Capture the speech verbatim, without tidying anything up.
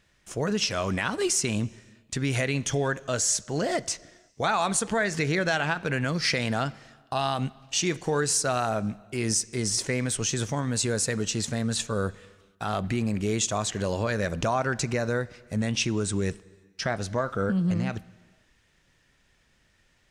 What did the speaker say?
for the show. Now they seem to be heading toward a split. Wow, I'm surprised to hear that happen to no Shayna. Um, she, of course, um, is is famous. Well, she's a former Miss U S A, but she's famous for uh, being engaged to Oscar De La Hoya. They have a daughter together, and then she was with Travis Barker, mm-hmm. and they have